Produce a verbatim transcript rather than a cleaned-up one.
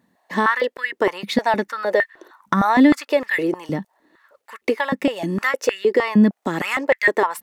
ബീഹാറിൽ പോയി പരീക്ഷ നടത്തുന്നത് ആലോചിക്കാൻ കഴിയുന്നില്ല. കുട്ടികളൊക്കെ എന്താ ചെയ്യുക എന്ന് പറയാൻ പറ്റാത്ത അവസ്ഥ.